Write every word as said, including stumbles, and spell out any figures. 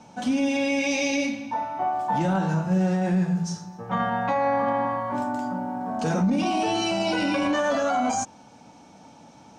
Aquí y a la vez termina.